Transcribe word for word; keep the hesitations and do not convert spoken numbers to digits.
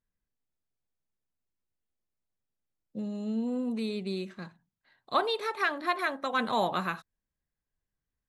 อืมดีดีค่ะอ๋อนี่ถ้าทางถ้าทางตะวันออกอะค่ะ